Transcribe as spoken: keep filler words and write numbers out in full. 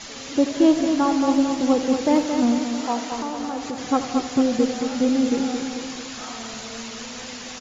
The case is now moving towards assessment of how much is structured through the community.